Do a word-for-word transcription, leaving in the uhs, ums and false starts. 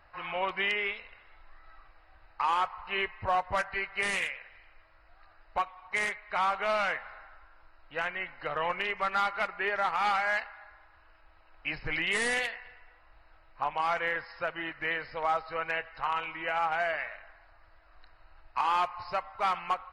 मोदी आपकी प्रॉपर्टी के पक्के कागज यानी घरौनी बनाकर दे रहा है, इसलिए हमारे सभी देशवासियों ने ठान लिया है आप सबका मकान